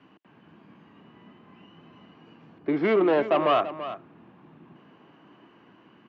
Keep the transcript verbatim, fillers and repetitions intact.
Ты жирная сама.